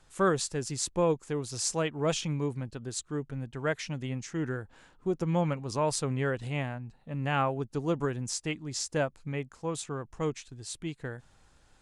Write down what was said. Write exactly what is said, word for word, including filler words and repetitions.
First, as he spoke, there was a slight rushing movement of this group in the direction of the intruder, who at the moment was also near at hand, and now, with deliberate and stately step, made closer approach to the speaker.